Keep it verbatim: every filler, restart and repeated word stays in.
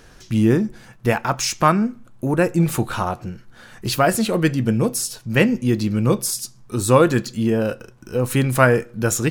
Spiel, der Abspann oder Infokarten. Ich weiß nicht, ob ihr die benutzt. Wenn ihr die benutzt, solltet ihr auf jeden Fall das